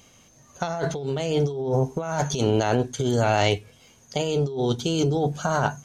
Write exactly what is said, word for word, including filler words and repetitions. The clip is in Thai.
ถ้าคุณไม่รู้ว่าสิ่งนั้นคืออะไร ให้ดูที่รูปภาพ